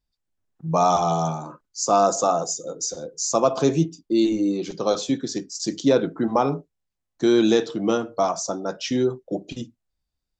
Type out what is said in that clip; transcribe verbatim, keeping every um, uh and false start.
bah, ça, ça, ça, ça, ça va très vite. Et je te rassure que c'est ce qu'il y a de plus mal que l'être humain, par sa nature, copie.